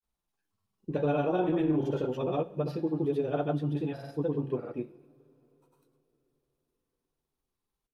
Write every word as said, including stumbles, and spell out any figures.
Declaradament homosexual, va ser considerat com un cineasta controvertit.